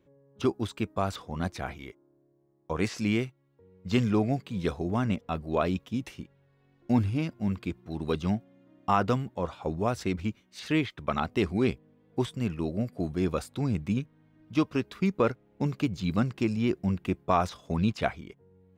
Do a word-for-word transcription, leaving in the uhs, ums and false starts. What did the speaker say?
जो उसके पास होना चाहिए, और इसलिए जिन लोगों की यहोवा ने अगुवाई की थी उन्हें उनके पूर्वजों आदम और हव्वा से भी श्रेष्ठ बनाते हुए उसने लोगों को वे वस्तुएं दी जो पृथ्वी पर उनके जीवन के लिए उनके पास होनी चाहिए।